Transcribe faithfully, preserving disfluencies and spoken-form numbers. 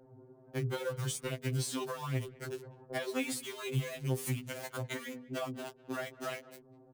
And better perspective is silver lining. At least you ain't had no feedback, okay? No, no, right, right.